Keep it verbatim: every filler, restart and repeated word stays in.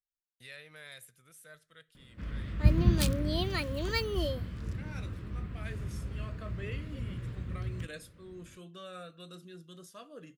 E aí, mestre, tudo certo por aqui, por aí? Mani, mani, mani, mani. Cara, tudo na paz, assim, eu acabei de comprar o ingresso pro show da, de uma das minhas bandas favoritas.